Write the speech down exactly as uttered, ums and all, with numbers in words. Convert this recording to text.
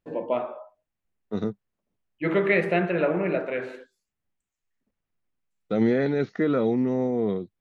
papá. Ajá. Yo creo que está entre la uno y la tres. También es que la uno